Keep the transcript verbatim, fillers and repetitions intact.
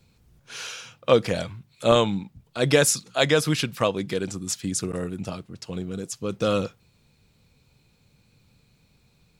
Okay. Um, I guess I guess we should probably get into this piece. We've already been talking for twenty minutes, but uh,